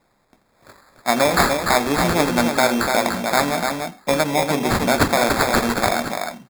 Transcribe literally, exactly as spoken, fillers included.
A més, el risc incremental de la muntanya era molt condicionat per les seves entrades.